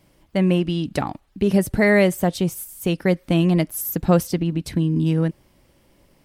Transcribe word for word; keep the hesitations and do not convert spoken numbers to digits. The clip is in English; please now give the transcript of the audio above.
then maybe don't. Because prayer is such a sacred thing and it's supposed to be between you and